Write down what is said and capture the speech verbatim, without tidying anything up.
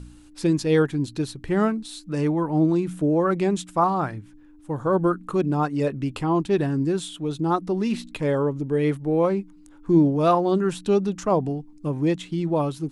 Since Ayrton's disappearance, they were only four against five, for Herbert could not yet be counted, and this was not the least care of the brave boy, who well understood the trouble of which he was the